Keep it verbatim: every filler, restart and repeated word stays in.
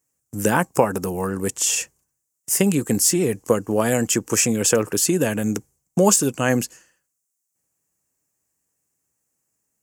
that part of the world, which I think you can see it, but why aren't you pushing yourself to see that? And the, most of the times,